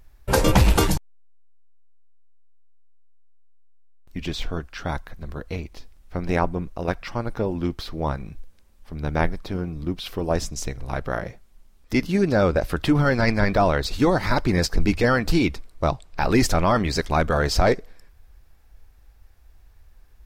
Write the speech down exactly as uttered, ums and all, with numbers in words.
You just heard track number eight from the album Electronica Loops one from the Magnatune Loops for Licensing library. Did you know that for two hundred ninety-nine dollars your happiness can be guaranteed? Well, at least on our music library site.